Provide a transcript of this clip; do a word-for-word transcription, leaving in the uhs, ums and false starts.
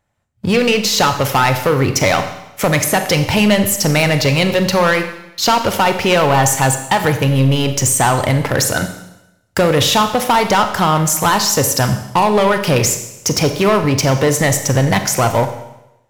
You need Shopify for retail. From accepting payments to managing inventory, Shopify P O S has everything you need to sell in person. Go to shopify.com slash system, all lowercase, to take your retail business to the next level